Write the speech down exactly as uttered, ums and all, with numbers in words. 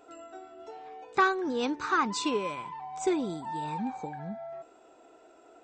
当年盼却醉颜红。